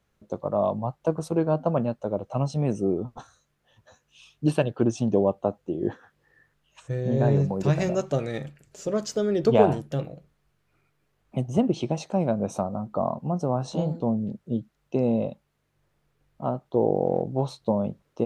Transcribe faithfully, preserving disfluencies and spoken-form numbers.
だから、全くそれが頭にあったから楽しめず、時差に苦しんで終わったっていう苦いへえ、思い出大か変だな。ったね。それはちなみにどいこに行っや、たの？え全部東海岸でさ、なんか、まずワシンあ、トン行って、あと、ボストン行って、